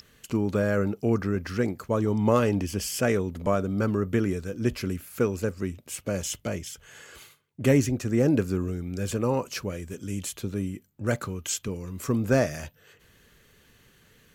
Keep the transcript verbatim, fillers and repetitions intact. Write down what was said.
stool there and order a drink while your mind is assailed by the memorabilia that literally fills every spare space. Gazing to the end of the room, there's an archway that leads to the record store, and from there